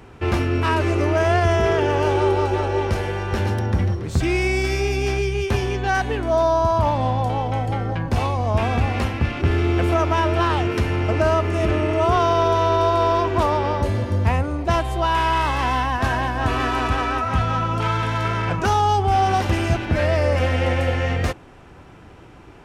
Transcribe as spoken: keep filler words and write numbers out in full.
out of the well. She that be wrong, and from my life I loved it wrong, and that's why I don't wanna be a player.